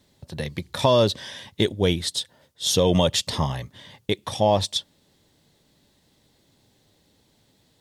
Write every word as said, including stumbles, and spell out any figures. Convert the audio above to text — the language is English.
today because it wastes so much time. It costs